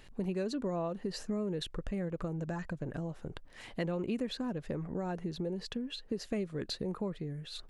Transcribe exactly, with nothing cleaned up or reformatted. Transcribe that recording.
When he goes abroad, his throne is prepared upon the back of an elephant, and on either side of him ride his ministers, his favorites, and courtiers.